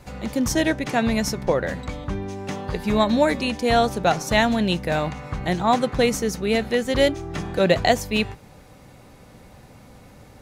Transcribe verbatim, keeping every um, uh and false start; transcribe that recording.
and consider becoming a supporter. If you want more details about San Juanico and all the places we have visited, go to S V